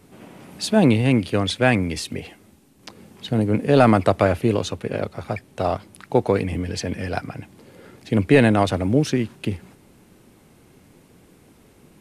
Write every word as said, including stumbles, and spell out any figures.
Swangi-henki on swangismi. Se on niin kuin elämäntapa ja filosofia, joka kattaa koko inhimillisen elämän. Siinä on pienenä osana musiikki,